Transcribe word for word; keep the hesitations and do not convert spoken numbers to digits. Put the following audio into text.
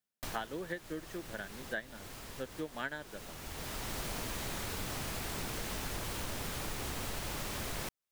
हालो हे चडश्यो घरांनी जायना तर त्यो मांडार जाता.